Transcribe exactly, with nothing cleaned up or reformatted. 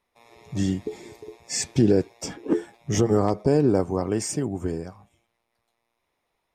dit Spilett, je me rappelle l'avoir laissé ouvert.